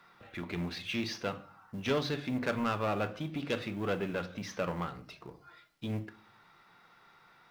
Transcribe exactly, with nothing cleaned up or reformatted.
Più che musicista, Joseph incarnava la tipica figura dell'artista romantico, in